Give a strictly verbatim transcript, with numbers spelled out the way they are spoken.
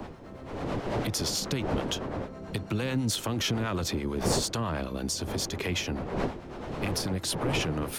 It's a statement. It blends functionality with style and sophistication. It's an expression of